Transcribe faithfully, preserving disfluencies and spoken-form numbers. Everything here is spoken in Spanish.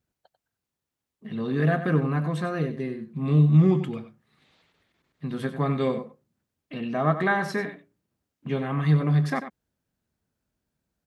El odio era, pero una cosa de, de mu- mutua. Entonces, cuando él daba clase, yo nada más iba a los exámenes.